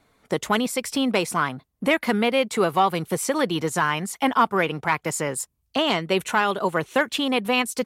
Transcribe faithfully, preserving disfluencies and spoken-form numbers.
the twenty sixteen baseline. They're committed to evolving facility designs and operating practices. And they've trialed over thirteen advanced